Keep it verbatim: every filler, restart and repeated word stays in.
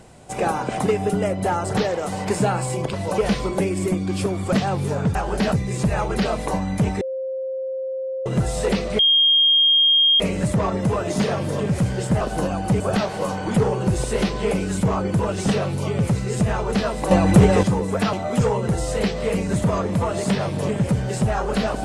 Sky, live and let die better, cause I see death remains in control forever. Now enough is now enough. The same game, that's why we run the shelter. It's never, forever. We all in the same game, that's why we run the shelter. It's now enough. Now we control forever. We all in the same game, that's why we run the shelter. It's now enough.